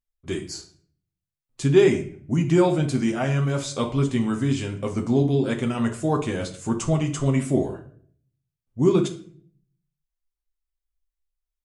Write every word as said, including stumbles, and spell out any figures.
Dates. Today, we delve into the I M F's uplifting revision of the global economic forecast for twenty twenty-four. We'll